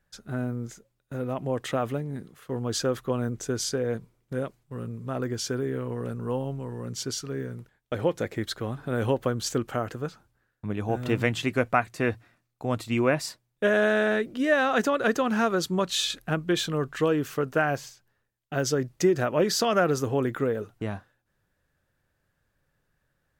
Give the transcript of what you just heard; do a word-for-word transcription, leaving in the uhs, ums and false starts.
and a lot more travelling for myself going into, say, yeah, we're in Malaga City or we're in Rome or we're in Sicily, and I hope that keeps going, and I hope I'm still part of it. And will you hope um, to eventually get back to going to the U S? Uh, yeah, I don't I don't have as much ambition or drive for that as I did have. I saw that as the Holy Grail. Yeah.